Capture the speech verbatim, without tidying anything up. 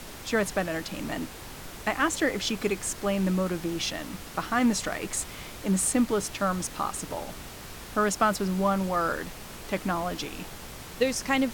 Sure, it's about entertainment. I asked her if she could explain the motivation behind the strikes in the simplest terms possible. Her response was one word: technology. There's kind of